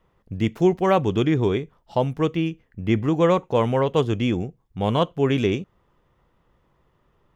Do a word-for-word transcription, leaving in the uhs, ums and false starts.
ডিফুৰ পৰা বদলি হৈ সম্প্ৰতি ডিব্ৰুগড়ত কৰ্মৰত যদিও মনত পৰিলেই